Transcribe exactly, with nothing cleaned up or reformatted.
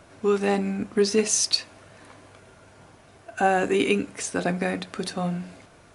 will then resist uh, the inks that I'm going to put on.